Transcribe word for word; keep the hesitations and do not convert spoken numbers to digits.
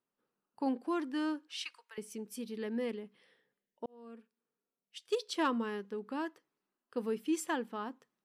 Concordă și cu presimțirile mele. Or, știi ce am mai adăugat? Că voi fi salvat